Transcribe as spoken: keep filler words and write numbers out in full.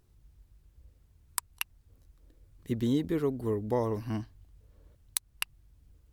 Bibinii bi regoro bɔɔlo ho.